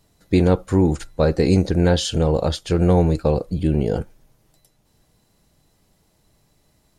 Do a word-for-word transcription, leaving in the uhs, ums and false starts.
been approved by the International Astronomical Union.